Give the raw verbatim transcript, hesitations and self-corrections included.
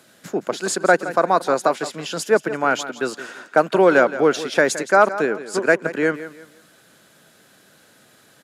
Фу, пошли собирать информацию, оставшись в меньшинстве, понимая, что без контроля большей части карты сыграть на приеме